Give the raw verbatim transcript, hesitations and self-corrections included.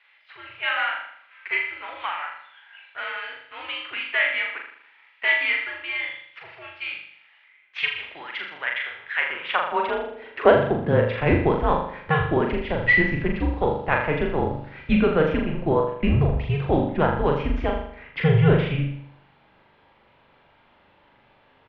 春天了，开始弄麻了。呃，农民可以带点回，带点身边冲锋机。青苹果制作完成，还得上锅蒸。传统的柴火灶，大火蒸上十几分钟后，打开蒸笼，一个个青苹果玲珑剔透，软糯清香。趁热时，